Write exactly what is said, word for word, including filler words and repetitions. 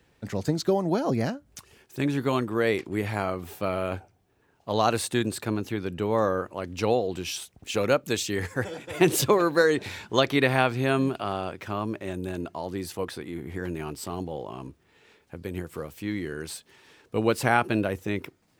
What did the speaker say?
Central. Things going well, yeah? Things are going great. We have uh, a lot of students coming through the door. Like Joel just showed up this year. And so we're very lucky to have him uh, come. And then all these folks that you hear in the ensemble um, have been here for a few years. But what's happened, I think,